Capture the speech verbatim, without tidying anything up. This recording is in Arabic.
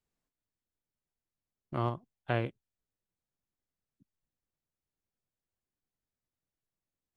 اه. اي.